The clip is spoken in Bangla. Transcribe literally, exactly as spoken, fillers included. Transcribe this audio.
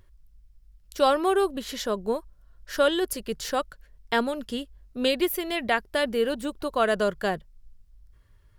চর্মরোগ বিশেষজ্ঞ, শল্যচিকিৎসক, এমনকী মেডিসিনের ডাক্তারদেরও যুক্ত করা দরকার